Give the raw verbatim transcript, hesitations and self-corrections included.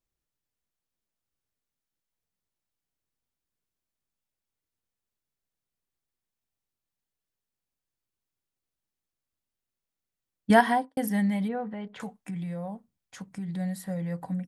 Ya herkes öneriyor ve çok gülüyor. Çok güldüğünü söylüyor. Komik